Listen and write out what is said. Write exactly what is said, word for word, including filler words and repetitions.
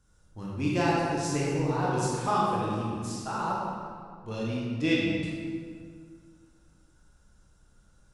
When we got to the stable, I was confident he would stop, but he didn't.